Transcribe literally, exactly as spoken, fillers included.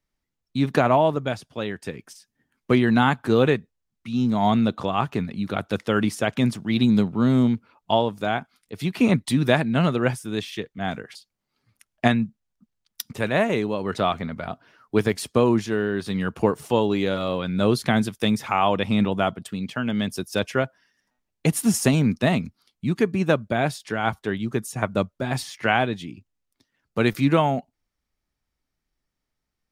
you've got all the best player takes, but you're not good at being on the clock and that you got the thirty seconds, reading the room, all of that. If you can't do that, none of the rest of this shit matters. And today, what we're talking about with exposures and your portfolio and those kinds of things, how to handle that between tournaments, et cetera, it's the same thing. You could be the best drafter. You could have the best strategy. But if you don't